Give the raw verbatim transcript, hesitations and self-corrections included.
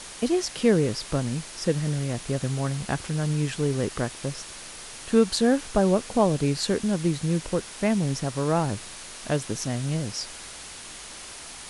"It is curious, Bunny," said Henriette the other morning, after an unusually late breakfast, "to observe by what qualities certain of these Newport families have arrived, as the saying is."